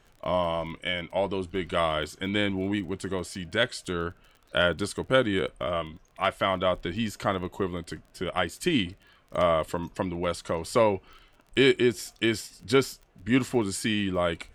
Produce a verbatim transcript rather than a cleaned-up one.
um, and all those big guys. And then when we went to go see Dexter at Discopedia, um, I found out that he's kind of equivalent to, to Ice-T uh, from from the West Coast. So it, it's it's just beautiful to see like